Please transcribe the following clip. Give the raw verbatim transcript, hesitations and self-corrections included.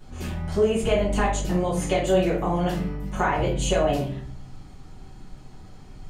Please get in touch and we'll schedule your own private showing.